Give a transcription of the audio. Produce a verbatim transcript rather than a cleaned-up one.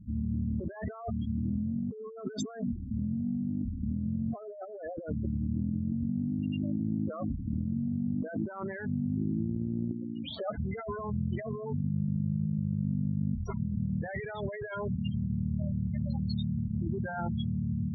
So back off. Put the wheel this way. Oh, yeah, oh, yeah, that's it. So, that's down there. Yep, you got room. You got room. Drag it down, way down. Keep it down.